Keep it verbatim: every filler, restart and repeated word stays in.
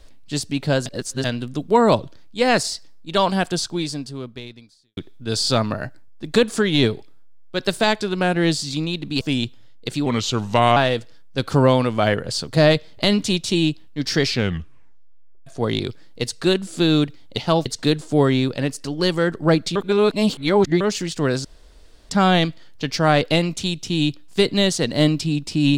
just because it's the end of the world. Yes, you don't have to squeeze into a bathing suit this summer. Good for you. But the fact of the matter is, is you need to be healthy if you want to survive the coronavirus, okay? N T T Nutrition for you. It's good food, it's health, it's good for you, and it's delivered right to your grocery store. It's time to try N T T Fitness and N T T